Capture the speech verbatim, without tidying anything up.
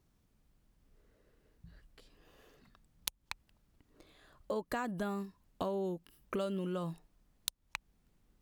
Okadang ou klonu lo.